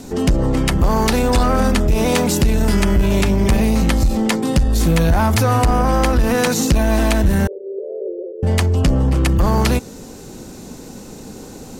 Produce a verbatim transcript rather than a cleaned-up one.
Only one thing still remains. So after all is said and only